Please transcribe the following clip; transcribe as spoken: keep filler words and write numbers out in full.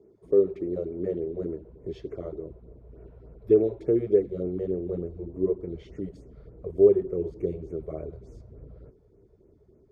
referred to young men and women in Chicago. They won't tell you that young men and women who grew up in the streets avoided those gangs and violence.